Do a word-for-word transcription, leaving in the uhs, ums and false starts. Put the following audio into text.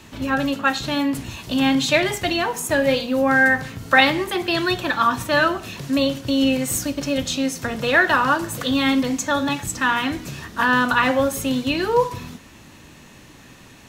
If you have any questions, and share this video so that your friends and family can also make these sweet potato chews for their dogs. And until next time, um, I will see you